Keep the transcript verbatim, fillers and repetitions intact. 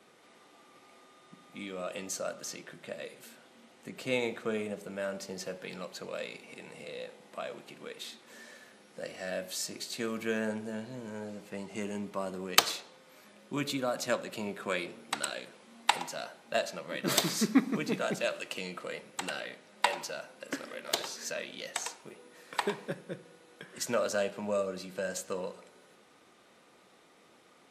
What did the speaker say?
You are inside the secret cave. The king and queen of the mountains have been locked away in here by a wicked witch. They have six children that have been hidden by the witch. Would you like to help the king and queen? No. Enter. That's not very nice. Would you like to help the king and queen? No. Enter. That's not very nice. So yes. We... It's not as open world as you first thought.